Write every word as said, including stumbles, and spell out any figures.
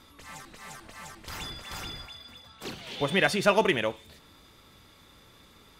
Pues mira, sí, salgo primero.